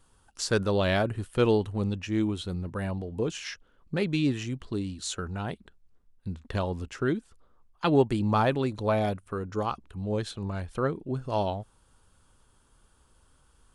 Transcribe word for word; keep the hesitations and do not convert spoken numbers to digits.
said the lad who fiddled when the Jew was in the bramble bush. "May be as you please, Sir Knight. And to tell the truth, I will be mightily glad for a drop to moisten my throat withal."